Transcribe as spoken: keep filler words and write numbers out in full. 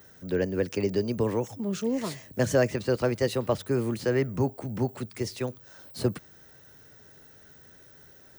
de la Nouvelle-Calédonie. Bonjour. Bonjour. Merci d'avoir accepté notre invitation parce que, vous le savez, beaucoup, beaucoup de questions se